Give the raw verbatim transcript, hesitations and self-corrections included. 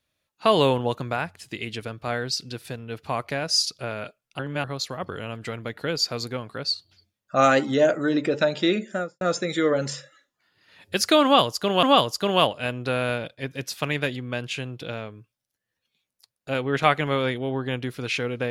Hello and welcome back to the Age of Empires Definitive Podcast. Uh, I'm your host Robert, and I'm joined by Chris. How's it going, Chris? Hi, uh, yeah, really good, thank you. How's, how's things your end? It's going well. It's going well. It's going well. And uh, it, it's funny that you mentioned um, uh, we were talking about like, what we're going to do for the show today.